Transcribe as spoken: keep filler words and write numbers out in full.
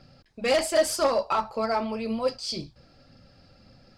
Mbese so akora murimo ki?